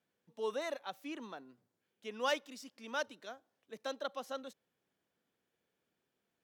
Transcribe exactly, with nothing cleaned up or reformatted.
poder afirman que no hay crisis climática, le están traspasando